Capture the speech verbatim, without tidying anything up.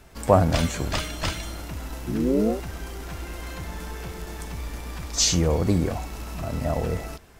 不然很难出。九力哦，啊，鸟威。